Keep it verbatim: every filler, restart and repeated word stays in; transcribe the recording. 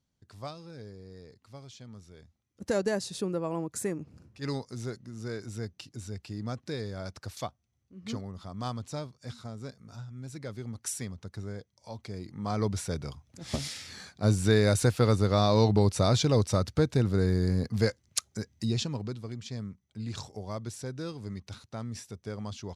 כבר, כבר השם הזה. אתה יודע ששום דבר לא מקסים. כאילו, זה, זה, זה, זה כמעט ההתקפה. כשאומרים לך, מה המצב, איך זה, מזג האוויר מקסים, אתה כזה, אוקיי, מה לא בסדר. נכון. אז הספר הזה ראה אור בהוצאה שלה, הוצאת פטל, ויש שם הרבה דברים שהם לכאורה בסדר, ומתחתם מסתתר משהו